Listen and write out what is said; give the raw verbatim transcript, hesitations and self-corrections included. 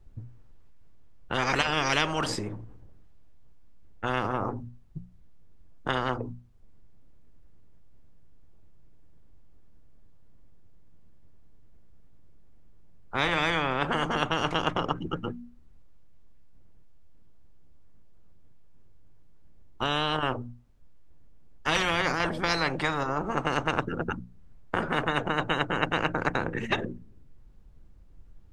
آه علاء علاء مرسي. آه آه آه آه. ايوه ايوه. آه. ايوه ايوه قال فعلا كده.